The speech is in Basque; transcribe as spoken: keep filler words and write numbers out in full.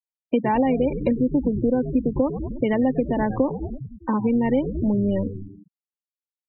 Eta hala ere, ez duzu kultura aurkituko eraldaketarako agendaren muinean.